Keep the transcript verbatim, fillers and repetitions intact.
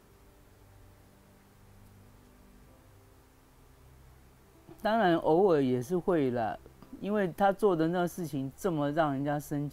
当然偶尔也是会啦，因为他做的那事情这么让人家生气。